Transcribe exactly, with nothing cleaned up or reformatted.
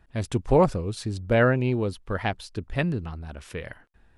As to Porthos, his barony was perhaps dependent on that affair.